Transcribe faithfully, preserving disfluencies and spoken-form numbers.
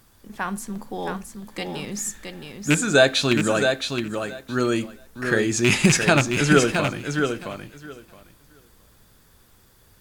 found some cool, found some cool good news. Good news. This is actually this like, is actually like actually really, like really crazy. It's kind of it's really funny. It's really funny. It's really funny.